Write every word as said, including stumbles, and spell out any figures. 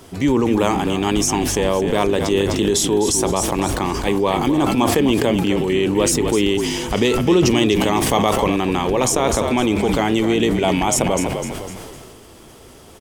bi wolonwula ani naani sanfɛ u bɛ lajɛ teleso saba fana kan ayiwa an bɛna kuma fɛn min kan bi o ye luwaseko ye a bɛ bolo jumɛn de kan faaba kɔnɔna na walasa ka kuma nin ko kan an ye wele bila maa saba ma